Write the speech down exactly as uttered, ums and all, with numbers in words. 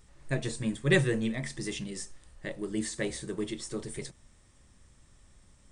That just means whatever the new x position is, it will leave space for the widget still to fit.